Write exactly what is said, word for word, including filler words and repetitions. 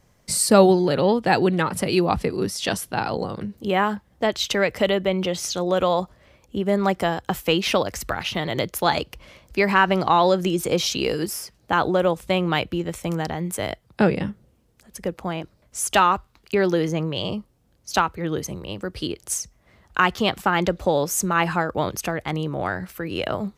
so little that would not set you off. It was just that alone. Yeah, that's true. It could have been just a little, even like a, a facial expression. And it's like, if you're having all of these issues, that little thing might be the thing that ends it. Oh, yeah. That's a good point. Stop, you're losing me. Stop, you're losing me. Repeats. I can't find a pulse. My heart won't start anymore for you.